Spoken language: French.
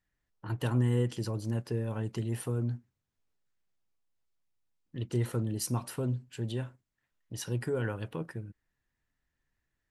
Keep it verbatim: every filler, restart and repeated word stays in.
Internet, les ordinateurs, les téléphones, les téléphones, les smartphones, je veux dire. Mais c'est vrai qu'à leur époque, euh,